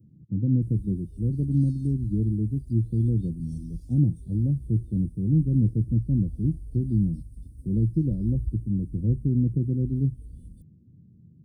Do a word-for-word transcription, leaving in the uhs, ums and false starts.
ya da metafizik de bulunabilir, görülecek bir şeyler de bulunabilir. Ama Allah söz konusu olunca metafizikten başka hiçbir şey bulunamaz. Dolayısıyla Allah dışındaki her şey metafizik olabilir.